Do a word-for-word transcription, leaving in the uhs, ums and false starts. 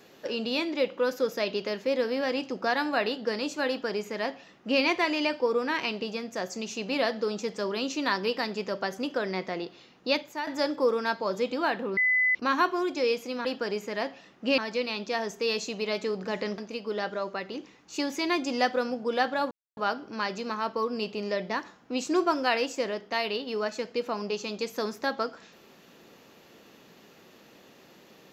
Indian red cross सोसायटीतर्फे रविवारी तुकारामवाडी गणेशवाडी परिसरात घेण्यात आलेल्या कोरोना अँटीजन चाचणी शिबिरात दोनशे चौऱ्याऐंशी नागरिकांची तपासणी करण्यात आली। यात सात जण कोरोना पॉझिटिव्ह आढळून महापौर जयश्री माळी परिसरात महाजन यांच्या हस्ते या शिबिराचे उद्घाटन मंत्री गुलाबराव पाटील, शिवसेना जिल्हा प्रमुख गुलाबराव वाघ, माजी महापौर नितीन लड्डा, विष्णू बंगाळे, शरद तायडे, युवा शक्ती फाउंडेशनचे संस्थापक